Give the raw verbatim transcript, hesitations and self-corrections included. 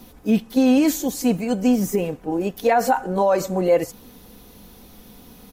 e que isso serviu de exemplo, e que as, nós, mulheres